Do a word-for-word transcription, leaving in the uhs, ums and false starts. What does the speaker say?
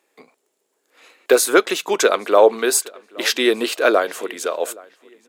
Das wirklich Gute am Glauben ist, ich stehe nicht allein vor dieser Aufgabe.